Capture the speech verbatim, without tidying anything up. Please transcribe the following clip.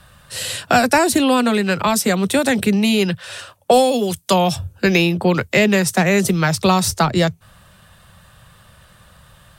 Täysin luonnollinen asia, mutta jotenkin niin outo niin kuin ennen sitä ensimmäistä lasta ja